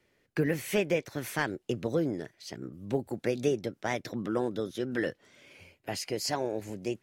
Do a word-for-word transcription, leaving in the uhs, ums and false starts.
que le fait d'être femme et brune, ça m'a beaucoup aidé de ne pas être blonde aux yeux bleus. Parce que ça, on vous, dé-